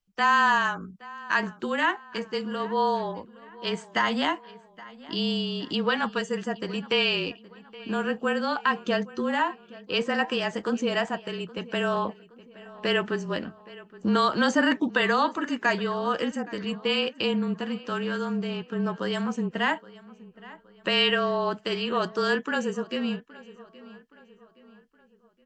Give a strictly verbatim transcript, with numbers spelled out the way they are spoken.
esta altura, este globo estalla y, y bueno, pues el satélite, no recuerdo a qué altura es a la que ya se considera satélite, pero, pero pues bueno, no, no se recuperó porque cayó el satélite en un territorio donde pues no podíamos entrar, pero te digo, todo el proceso que vi.